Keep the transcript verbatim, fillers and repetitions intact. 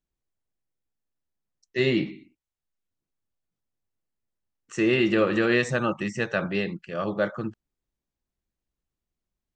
Sí, sí, yo, yo vi esa noticia también, que va a jugar con